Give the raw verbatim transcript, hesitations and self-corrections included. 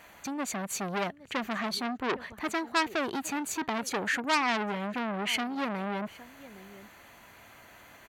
新的小企业，政府还宣布，它将花费一千七百九十万澳元用于商业能源。